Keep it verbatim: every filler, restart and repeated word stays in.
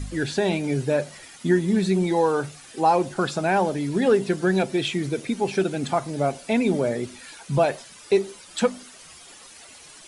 you're saying is that you're using your loud personality really to bring up issues that people should have been talking about anyway, but it took